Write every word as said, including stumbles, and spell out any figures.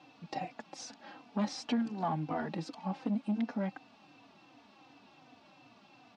Texts. Western Lombard is often incorrect